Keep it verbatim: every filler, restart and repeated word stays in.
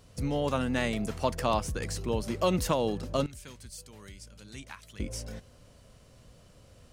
More Than a Name, the podcast that explores the untold, unfiltered stories of elite athletes